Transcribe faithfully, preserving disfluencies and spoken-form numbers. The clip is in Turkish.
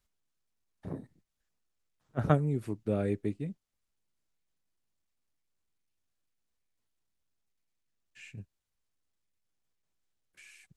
Hangi ufuk daha iyi peki? Şu, şu.